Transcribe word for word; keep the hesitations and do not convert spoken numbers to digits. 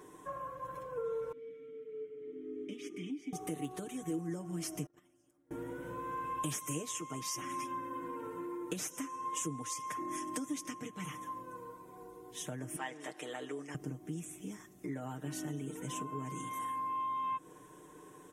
Este es el territorio de un lobo estepario. Este es su paisaje. Esta, su música. Todo está preparado. Solo falta que la luna propicia lo haga salir de su guarida.